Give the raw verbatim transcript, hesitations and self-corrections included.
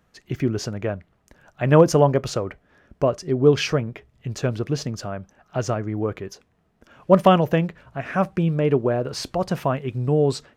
if you listen again. I know it's a long episode, but it will shrink in terms of listening time as I rework it. One final thing, I have been made aware that Spotify ignores